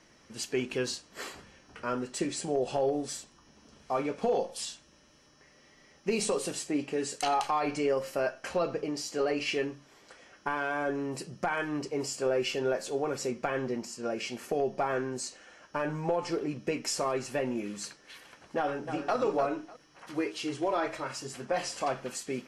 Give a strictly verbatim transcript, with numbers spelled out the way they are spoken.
the speakers, and the two small holes are your ports. These sorts of speakers are ideal for club installation and band installation, let's, or when I say band installation, for bands and moderately big size venues. Now the other one, which is what I class as the best type of speaker,